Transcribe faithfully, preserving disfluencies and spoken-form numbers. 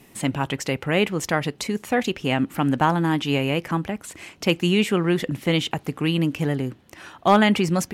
St Patrick's Day Parade will start at two thirty p m from the Ballina G A A complex, take the usual route and finish at the Green in Killaloe. All entries must be